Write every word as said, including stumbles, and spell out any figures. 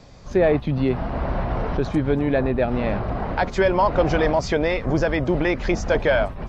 C'est à étudier. Je suis venu l'année dernière. Actuellement, comme je l'ai mentionné, vous avez doublé Chris Tucker.